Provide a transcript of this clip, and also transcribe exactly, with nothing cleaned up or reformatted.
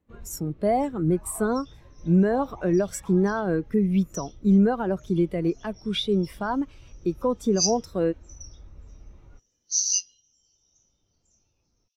Son père, médecin, meurt lorsqu'il n'a que huit ans. Il meurt alors qu'il est allé accoucher une femme et quand il rentre